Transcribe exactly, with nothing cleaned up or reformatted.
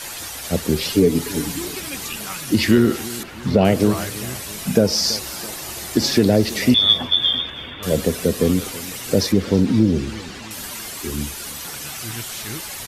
hat mich hergetrieben. Ich will sagen, dass es vielleicht viel, Herr Doktor Dent, dass wir von Ihnen, dem